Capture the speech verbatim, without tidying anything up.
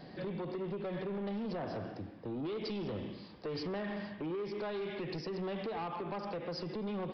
Philip उतनी की country में नहीं जा सकती, तो ये चीज है। तो इसमें ये इसका एक क्रिटिसिज्म है कि आपके पास कैपेसिटी नहीं होती